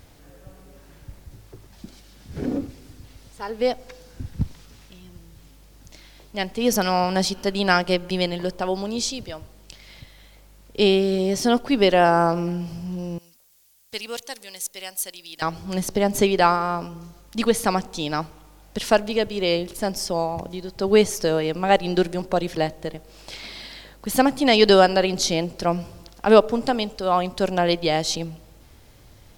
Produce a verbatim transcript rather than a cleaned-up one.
Salve. Niente, io sono una cittadina che vive nell'ottavo municipio e sono qui per, um, per riportarvi un'esperienza di vita, un'esperienza di vita di questa mattina, per farvi capire il senso di tutto questo e magari indurvi un po' a riflettere. Questa mattina io dovevo andare in centro, avevo appuntamento intorno alle dieci.